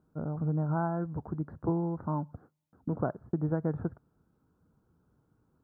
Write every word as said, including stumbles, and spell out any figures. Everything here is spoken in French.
euh, en général, beaucoup d'expos. Enfin, donc ouais, c'est déjà quelque chose